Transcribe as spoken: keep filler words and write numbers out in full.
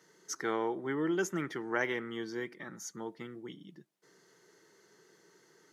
ago, we were listening to reggae music and smoking weed.